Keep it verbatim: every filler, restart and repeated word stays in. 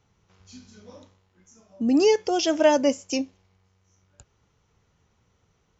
мне тоже в радости